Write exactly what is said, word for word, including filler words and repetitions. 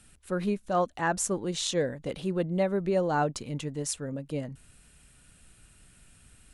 for he felt absolutely sure that he would never be allowed to enter this room again.